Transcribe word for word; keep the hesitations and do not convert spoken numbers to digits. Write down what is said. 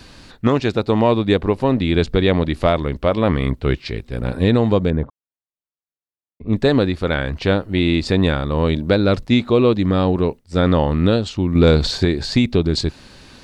Non c'è stato modo di approfondire, speriamo di farlo in Parlamento, eccetera. E non va bene. In tema di Francia vi segnalo il bell'articolo di Mauro Zanon sul sito del